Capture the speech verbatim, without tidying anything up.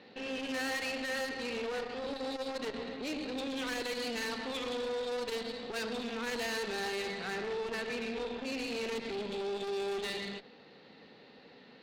النار ذات الوقود إذ هم عليها قعود وهم على ما يفعلون بالمؤمنين شهود